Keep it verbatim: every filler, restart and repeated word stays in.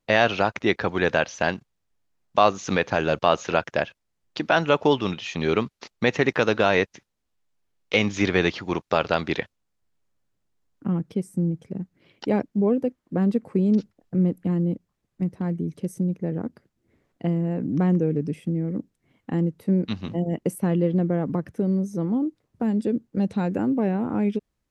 Eğer rock diye kabul edersen bazısı metaller, bazısı rock der. Ki ben rock olduğunu düşünüyorum. Metallica da gayet en zirvedeki gruplardan biri. Aa, kesinlikle. Ya bu arada bence Queen me- yani metal değil, kesinlikle rock. Ee, ben de öyle düşünüyorum. Yani tüm Hı hı. e, eserlerine bera- baktığımız zaman bence metalden bayağı ayrı.